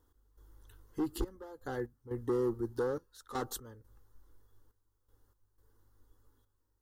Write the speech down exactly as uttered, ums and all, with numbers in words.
He came back at midday with the Scotsman.